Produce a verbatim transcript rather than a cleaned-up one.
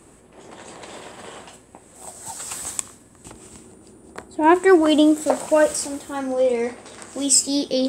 So after waiting for quite some time later, we see a